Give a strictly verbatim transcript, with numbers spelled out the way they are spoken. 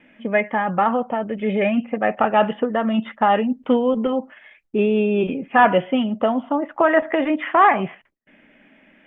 que vai estar abarrotado de gente, você vai pagar absurdamente caro em tudo, e sabe assim? Então são escolhas que a gente faz.